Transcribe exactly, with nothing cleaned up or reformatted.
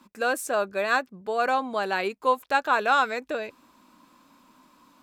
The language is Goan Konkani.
इतलो सगळ्यांत बरो मलाई कोफ्ता खालो हांवें थंय.